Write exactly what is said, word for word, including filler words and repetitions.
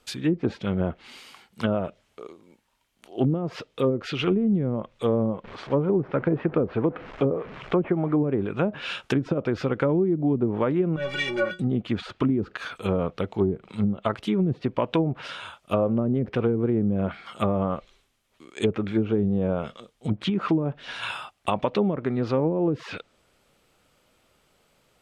свидетельствами. У нас, к сожалению, сложилась такая ситуация. Вот то, о чем мы говорили, да, тридцатые, сороковые годы, в военное время некий всплеск такой активности, потом на некоторое время это движение утихло, а потом организовалось